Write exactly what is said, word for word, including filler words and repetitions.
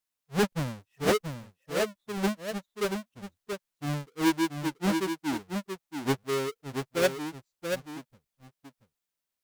Written, shortened, absolute, absolute instructions over to interfere with their established